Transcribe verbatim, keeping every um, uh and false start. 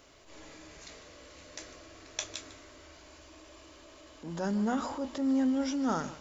да нахуй ты мне нужна